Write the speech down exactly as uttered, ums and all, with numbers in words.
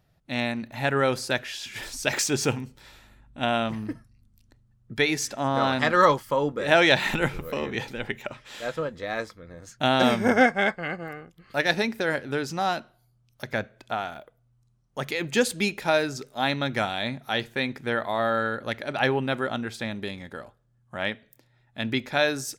and heterosexism um, based on... No, heterophobic. Hell yeah, heterophobia. There we go. That's what Jasmine is. Um, like, I think there there's not, like, a... Uh, like, it, just because I'm a guy, I think there are... Like, I will never understand being a girl, right? And because